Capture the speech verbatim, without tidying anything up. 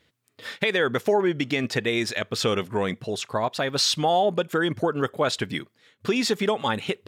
Hey there, before we begin today's episode of Growing Pulse Crops, I have a small but very important request of you. Please, if you don't mind, hit